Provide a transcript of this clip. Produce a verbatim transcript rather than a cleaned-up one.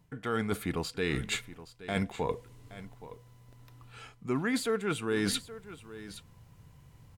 during the fetal stage, end quote. The researchers raise